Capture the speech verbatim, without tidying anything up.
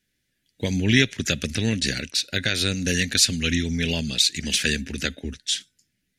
Quan volia portar pantalons llargs, a casa em deien que semblaria humil homes i me'ls feien portar curts.